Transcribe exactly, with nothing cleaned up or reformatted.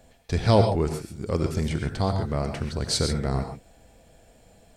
to help with other things you're going to talk about in terms of like setting bound